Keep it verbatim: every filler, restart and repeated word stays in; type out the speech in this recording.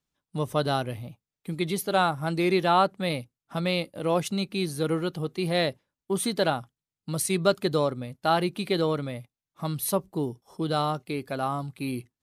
وفادار رہیں، کیونکہ جس طرح اندھیری رات میں ہمیں روشنی کی ضرورت ہوتی ہے، اسی طرح مصیبت کے دور میں، تاریکی کے دور میں ہم سب کو خدا کے کلام کی